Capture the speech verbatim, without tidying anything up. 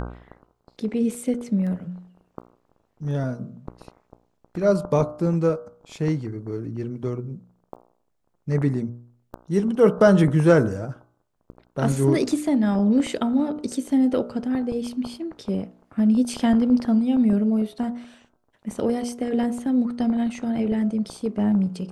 gibi hissetmiyorum. Yani biraz baktığında şey gibi böyle yirmi dördün ne bileyim. yirmi dört bence güzel ya. Bence Aslında o iki sene olmuş ama iki senede o kadar değişmişim ki. Hani hiç kendimi tanıyamıyorum. O yüzden mesela o yaşta evlensem muhtemelen şu an evlendiğim kişiyi beğenmeyecektim.